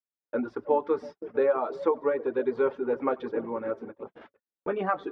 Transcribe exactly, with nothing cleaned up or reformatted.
And the supporters, they are so great that they deserve it as much as everyone else in the club. When you have